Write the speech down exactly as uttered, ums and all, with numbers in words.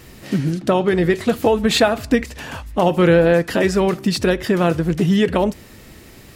Mhm, da bin ich wirklich voll beschäftigt. Aber äh, keine Sorge, die Strecke werden wir hier ganz